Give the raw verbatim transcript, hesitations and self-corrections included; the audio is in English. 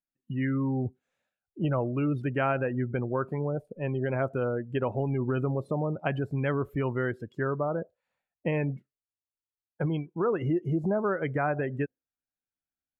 you, you know, lose the guy that you've been working with and you're going to have to get a whole new rhythm with someone. I just never feel very secure about it. And I mean, really, he, he's never a guy that gets